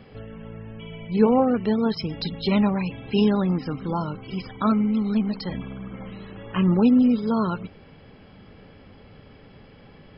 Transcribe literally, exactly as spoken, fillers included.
Your ability to generate feelings of love is unlimited. And when you love,